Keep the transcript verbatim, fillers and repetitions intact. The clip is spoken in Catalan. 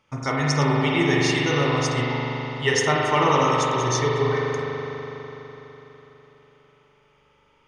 Tancaments d'alumini d'eixida de l'estímul i estan fora de la disposició correcta.